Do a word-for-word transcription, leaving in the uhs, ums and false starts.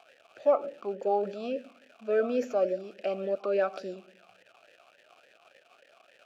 Pork Bulgogi Vermicelli and Motoyaki